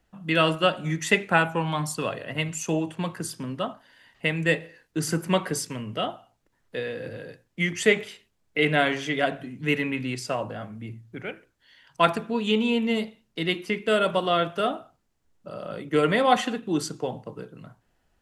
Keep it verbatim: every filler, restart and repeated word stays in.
biraz da yüksek performansı var. Yani hem soğutma kısmında hem de ısıtma kısmında e, yüksek enerji yani verimliliği sağlayan bir ürün. Artık bu yeni yeni elektrikli arabalarda e, görmeye başladık bu ısı pompalarını.